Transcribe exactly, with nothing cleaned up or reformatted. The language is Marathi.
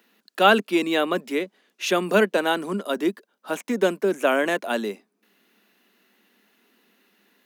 काल केनियामध्ये शंभर टनांहून अधिक हस्तिदंत जाळण्यात आले.